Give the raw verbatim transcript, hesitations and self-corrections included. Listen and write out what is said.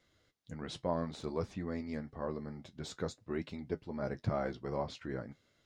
In response, the Lithuanian parliament discussed breaking diplomatic ties with Austria.